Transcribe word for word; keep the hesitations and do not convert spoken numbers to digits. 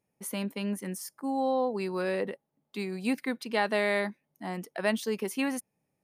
Same things in school, we would do youth group together, and eventually 'cause he was